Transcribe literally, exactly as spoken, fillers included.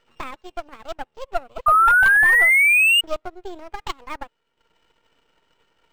ताकि तुम्हारे बच्चे बड़े सुंदर पैदा हो। ये तुम तीनों का पहला बच्चा